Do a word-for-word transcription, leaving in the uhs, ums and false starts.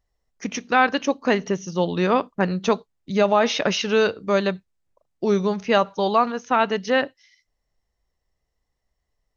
Küçüklerde çok kalitesiz oluyor. Hani çok yavaş, aşırı böyle uygun fiyatlı olan ve sadece